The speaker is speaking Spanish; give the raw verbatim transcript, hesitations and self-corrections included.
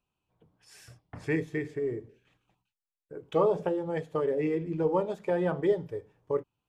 Sí, sí, sí. Todo está lleno de historia. Y, y lo bueno es que hay ambiente,